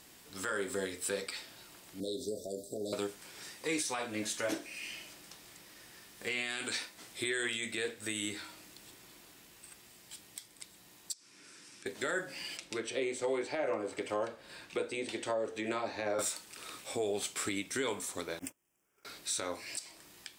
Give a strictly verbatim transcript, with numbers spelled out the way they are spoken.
very, very thick Mesa hardcore leather. Ace Lightning strap. And here you get the pick guard, which Ace always had on his guitar, but these guitars do not have holes pre-drilled for them. So